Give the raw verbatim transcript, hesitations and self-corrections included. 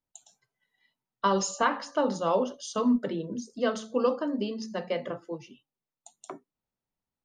Els sacs dels ous són prims i els col·loquen dins d'aquest refugi.